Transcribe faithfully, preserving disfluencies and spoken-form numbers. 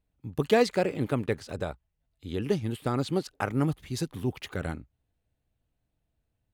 بہٕ کیٛازِ کرٕ انکم ٹیکس ادا ییٚلہ نہٕ ہنٛدوستانس منٛز ارنٔمتھ فی صد لوٗکھ چھ کران؟